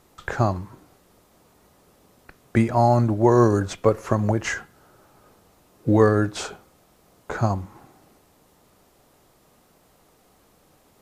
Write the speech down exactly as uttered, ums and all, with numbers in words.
come, beyond words, but from which words come.